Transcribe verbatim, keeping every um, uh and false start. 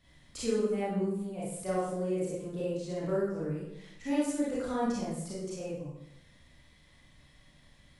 Two of them, moving as stealthily as if engaged in a burglary, transferred the contents to the table.